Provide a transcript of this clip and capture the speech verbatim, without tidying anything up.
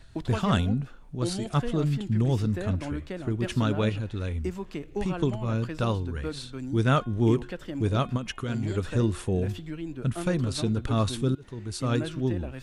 Behind was the upland northern country through which my way had lain, peopled by a dull race, without wood, without much grandeur of hill form, and famous in the past for little besides wool.